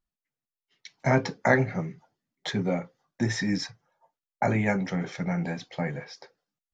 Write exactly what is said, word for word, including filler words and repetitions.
Add Angham to the This Is Alejandro Fernandez playlist.